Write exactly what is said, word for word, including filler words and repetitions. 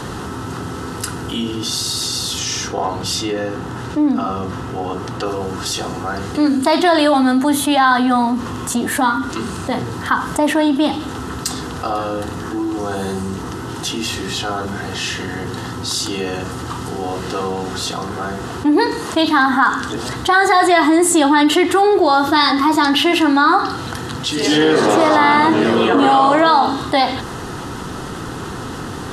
一双鞋，嗯，呃，我都想买。嗯，在这里我们不需要用几双。嗯，对，好，再说一遍。呃，无论 T 恤衫还是鞋，我都想买。嗯哼，非常好。张小姐很喜欢吃中国饭，她想吃什么？芥蓝牛肉。对。